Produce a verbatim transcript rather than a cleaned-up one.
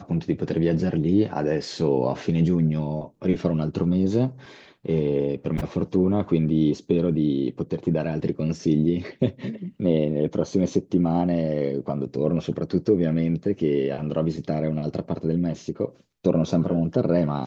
appunto di poter viaggiare lì. Adesso a fine giugno rifarò un altro mese, eh, per mia fortuna, quindi spero di poterti dare altri consigli ne- nelle prossime settimane, quando torno, soprattutto ovviamente che andrò a visitare un'altra parte del Messico. Torno sempre a Monterrey, ma